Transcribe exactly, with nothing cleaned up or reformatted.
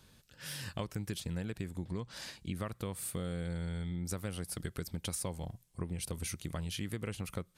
Autentycznie, najlepiej w Google i warto w, e, zawężać sobie, powiedzmy, czasowo również to wyszukiwanie, czyli wybrać na przykład